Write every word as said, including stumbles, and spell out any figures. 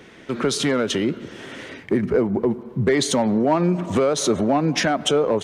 of Christianity, it, uh, based on one verse of one chapter of